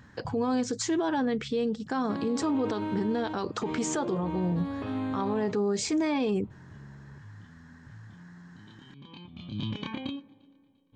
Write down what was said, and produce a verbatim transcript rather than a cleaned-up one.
공항에서 출발하는 비행기가 인천보다 맨날 아, 더 비싸더라고. 아무래도 시내에